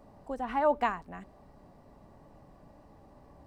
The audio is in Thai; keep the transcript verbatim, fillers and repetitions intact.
กูจะให้โอกาสนะ